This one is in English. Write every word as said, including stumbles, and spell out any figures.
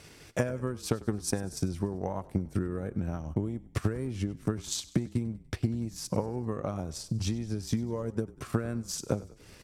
whatever circumstances we're walking through right now. We praise you for speaking peace over us. Jesus, you are the Prince of